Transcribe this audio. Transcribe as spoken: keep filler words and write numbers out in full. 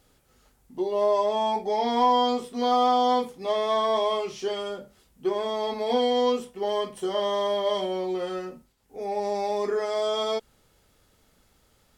Благослов наше домовство целе,